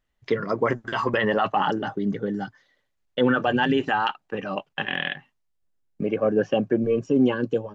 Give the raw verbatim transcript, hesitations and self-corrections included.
che non la guardavo bene la palla, quindi quella è una banalità, però eh, mi ricordo sempre il mio insegnante quando